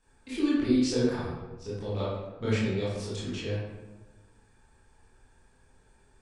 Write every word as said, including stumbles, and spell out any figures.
If you would be so kind, said Blondel, motioning the officer to a chair.